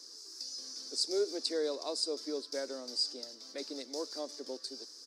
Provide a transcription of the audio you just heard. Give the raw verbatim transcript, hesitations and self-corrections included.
The smooth material also feels better on the skin, making it more comfortable to the